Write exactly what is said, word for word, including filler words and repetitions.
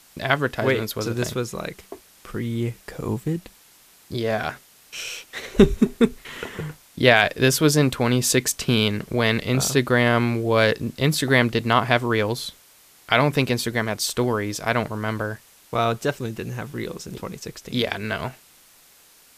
advertisements. Wait, was so this thing. was like pre-COVID? Yeah. Yeah, this was in twenty sixteen when Instagram wow. what Instagram did not have Reels. I don't think Instagram had stories. I don't remember. Well, it definitely didn't have Reels in twenty sixteen. Yeah, no.